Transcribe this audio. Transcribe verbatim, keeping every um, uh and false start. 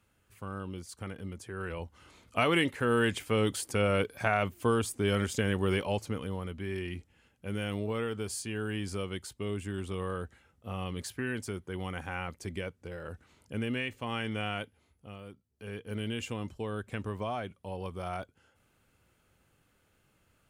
firm is kind of immaterial. I would encourage folks to have first the understanding where they ultimately want to be, and then what are the series of exposures or um, experiences that they want to have to get there. And they may find that uh, a, an initial employer can provide all of that.